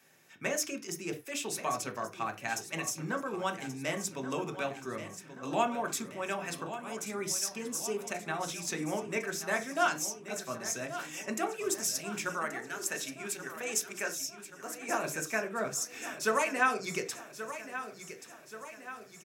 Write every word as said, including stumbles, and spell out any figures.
Manscaped is the official sponsor of our podcast, and it's number one in men's below-the-belt grooming. The Lawnmower two point oh has proprietary skin-safe technology so you won't nick or snag your nuts. That's fun to say. And don't use the same trimmer on your nuts that you use on your face because, let's be honest, that's kind of gross. So right now, you get... So right now, you get... So right now, you